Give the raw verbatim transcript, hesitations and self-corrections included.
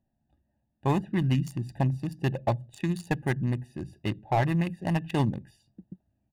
Both releases consisted of two separate mixes, a party mix and a chill mix.